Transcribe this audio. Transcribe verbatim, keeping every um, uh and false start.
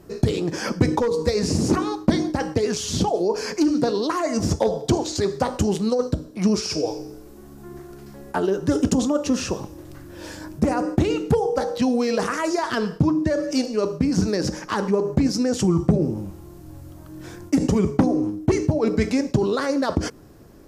thing, because there is something that they saw in the life of Joseph that was not usual. It was not usual. There are people that you will hire and put them in your business, and your business will boom. It will boom. People will begin to line up.